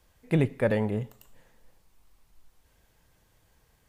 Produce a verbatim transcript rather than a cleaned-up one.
Click करेंगे।